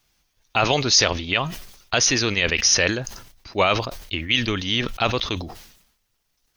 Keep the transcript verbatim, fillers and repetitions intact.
Avant de servir, assaisonnez avec sel, poivre et huile d'olive à votre goût.